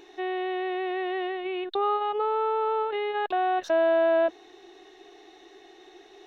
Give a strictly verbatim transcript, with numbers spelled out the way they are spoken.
Feito amor e a taça.